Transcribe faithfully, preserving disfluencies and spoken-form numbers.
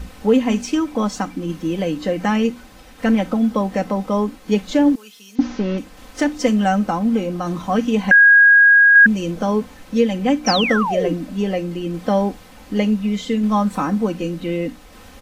會係超過十年以嚟最低。今日公布嘅報告亦將會顯示，執政兩黨聯盟可以喺年度二零一九到二零二零年度令預算案返回盈餘。